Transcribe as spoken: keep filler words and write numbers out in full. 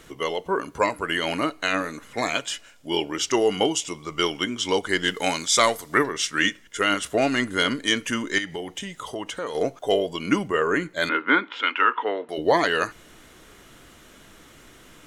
Developer and property owner Aaron Flatch will restore most of the buildings located on South River Street, transforming them into a boutique hotel called the Newberry, an event center called The Wire,